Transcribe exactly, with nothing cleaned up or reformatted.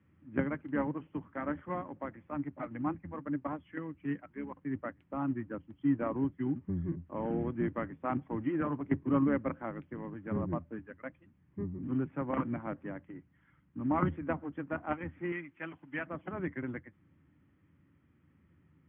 جګړه کې بیا وروسته ښکاره شوه او پاکستان کې پارلمان کې ورباندې بحث شو چې هغه وخت د پاکستان د جاسوسي ادارو کې او د پاکستان فوجي ادارو په پوره لویه برخه اخیستې وه په جلال په جګړه کې نولس سوه نهه اتیا کې. نو ما وایي چې دا خو چې د هغې څه چل خو بیا تاسو نه دی کړی لکه